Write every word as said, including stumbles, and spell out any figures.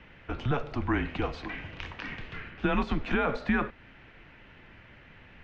Lätt att breaka alltså. Det enda som krävs det är att